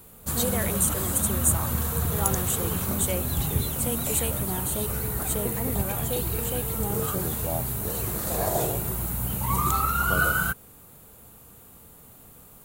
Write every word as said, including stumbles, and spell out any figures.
Play their instruments to a song. We all know shake, shake, shake your shaker now, shake, shake. I didn't know that. Shake your shaker now, shake.